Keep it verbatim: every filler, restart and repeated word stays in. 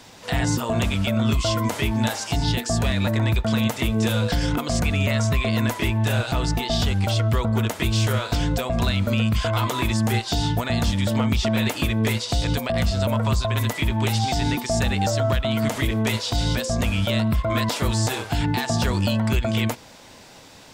Asshole nigga getting loose, shooting big nuts, get check swag like a nigga playing Dig Dug. I'm a skinny ass nigga in a big dug. Hoes get shook if she broke with a big shrug. Don't blame me, I'ma lead this bitch. When I introduce my meat, you better eat it, bitch. And through my actions, all my foes have been defeated, which means a nigga said it, it's in writing, you can read it, bitch. Best nigga yet, Metro Zoo. Astro, eat good and get me.